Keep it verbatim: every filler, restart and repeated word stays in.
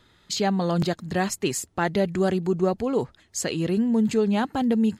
melonjak drastis pada dua ribu dua puluh seiring munculnya pandemi